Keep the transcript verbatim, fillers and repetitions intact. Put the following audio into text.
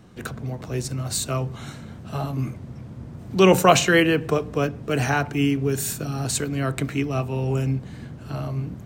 A couple more plays than us, so um, a little frustrated, but but but happy with uh, certainly our compete level and um,